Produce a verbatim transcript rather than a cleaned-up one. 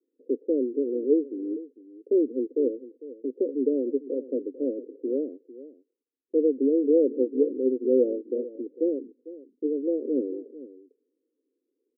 for some different reasons, pulled him forth and set him down just outside the car to cool off. Whether the young blood has yet made his way out back to the front, we have not learned.